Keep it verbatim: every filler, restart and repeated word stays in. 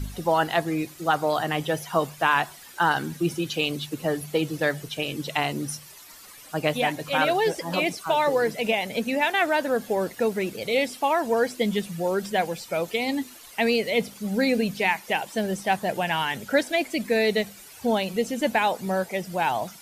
people on every level. And I just hope that um, we see change because they deserve the change. And like I said, yeah, the crowd, and it was, it's far worse. Again, if you have not read the report, go read it. It is far worse than just words that were spoken. I mean, it's really jacked up, some of the stuff that went on. Chris makes a good point. This is about Merck as well.